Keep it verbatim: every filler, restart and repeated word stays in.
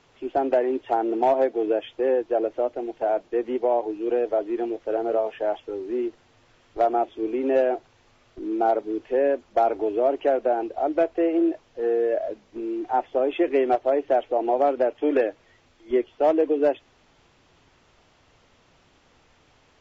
خصوصا در این چند ماه گذشته جلسات متعددی با حضور وزیر محترم راه و شهرسازی و مسئولین مربوطه برگزار کردند. البته این افزایش قیمت‌های سرسام‌آور در طول یک سال گذشته